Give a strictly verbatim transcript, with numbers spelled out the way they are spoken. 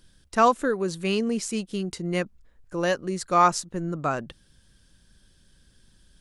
Telford was vainly seeking to nip Gellatley's gossip in the bud.